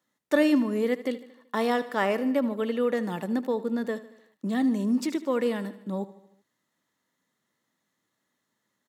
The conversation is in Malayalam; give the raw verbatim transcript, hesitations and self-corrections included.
ഇത്രയും ഉയരത്തിൽ അയാൾ കയറിന്റെ മുകളിലൂടെ നടന്നു പോകുന്നത് ഞാൻ നെഞ്ചിടിപ്പോടെയാണ് നോ